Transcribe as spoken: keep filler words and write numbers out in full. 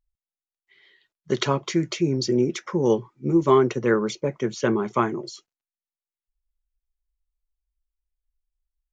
The top two teams in each pool move on to their respective semifinals.